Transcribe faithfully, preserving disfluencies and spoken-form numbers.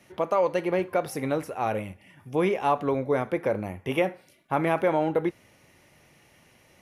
पता होता है कि भाई कब सिग्नल्स आ रहे हैं, वही आप लोगों को यहाँ पे करना है। ठीक है, हम यहाँ पे अमाउंट अभी